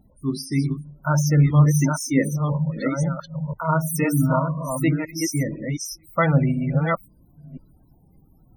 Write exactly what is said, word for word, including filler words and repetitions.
ਤੁਸੀਂ harcèlement sexuel. Harcèlement sexuel. Finally,